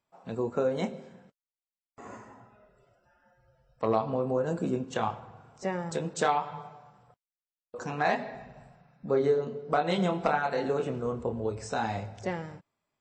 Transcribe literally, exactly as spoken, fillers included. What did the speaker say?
này cô khơi nhé và lọ môi môi nó cứ dương trò trứng cho khăn nét bây giờ bạn ấy nhóm ta để lôi chùm luôn vào mùi xài